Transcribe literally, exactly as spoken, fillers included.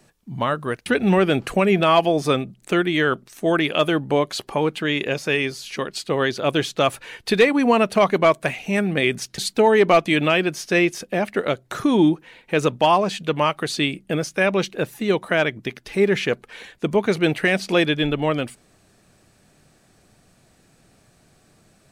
Margaret, written more than twenty novels and thirty or forty other books, poetry, essays, short stories, other stuff. Today we want to talk about The Handmaids, a story about the United States after a coup has abolished democracy and established a theocratic dictatorship. The book has been translated into more than